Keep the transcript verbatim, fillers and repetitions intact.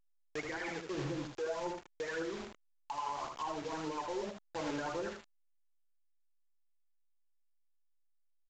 The guidances themselves vary uh, on one level from another.